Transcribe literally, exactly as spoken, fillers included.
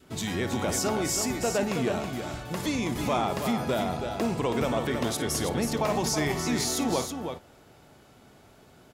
De educação e cidadania. Viva a Vida! Um programa feito especialmente para você e sua...